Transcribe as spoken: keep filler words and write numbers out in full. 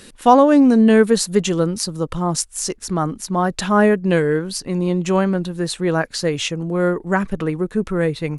Following the nervous vigilance of the past six months, my tired nerves in the enjoyment of this relaxation were rapidly recuperating.